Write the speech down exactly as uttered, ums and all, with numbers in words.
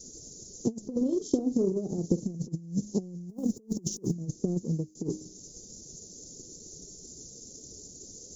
As the main shareholder of the company, I am not going to put myself in the foot.